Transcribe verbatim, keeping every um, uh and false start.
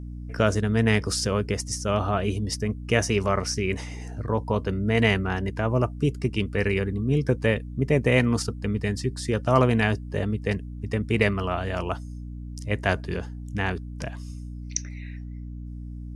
aikaa siinä menee, kun se oikeasti saadaan ihmisten käsivarsiin rokote menemään, niin tämä voi olla pitkäkin periodi. Niin miltä te, miten te ennustatte, miten syksy ja talvi näyttää ja miten, miten pidemmällä ajalla etätyö näyttää?